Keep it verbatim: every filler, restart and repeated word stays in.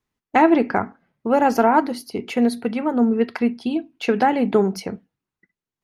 Евріка - вираз радості чи несподіваному відкритті, чи вдалій думці